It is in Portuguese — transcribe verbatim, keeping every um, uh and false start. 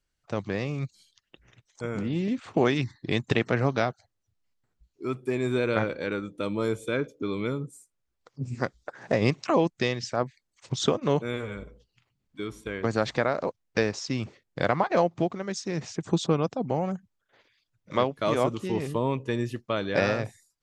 também. Ah, E foi. Entrei pra jogar. o tênis Ah, era, era do tamanho certo, pelo menos? É, entrou o tênis, sabe? Funcionou. Ah, deu Mas eu certo. acho que era. É, sim. Era maior um pouco, né? Mas se, se funcionou, tá bom, né? Mas A o calça pior do que. fofão, tênis de É. palhaço.